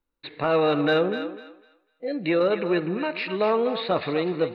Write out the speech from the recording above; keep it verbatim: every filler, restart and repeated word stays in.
power known, endured with much long suffering the